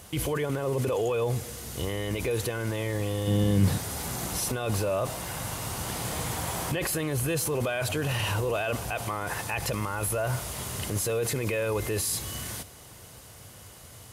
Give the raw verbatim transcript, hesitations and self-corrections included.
E forty on that, a little bit of oil, and it goes down in there and snugs up. Next thing is this little bastard, a little atom atomizer, and so it's going to go with this